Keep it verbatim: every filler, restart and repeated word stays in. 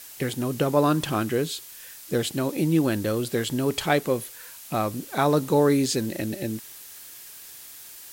There's no double entendres. There's no innuendos. There's no type of um, allegories and, and, and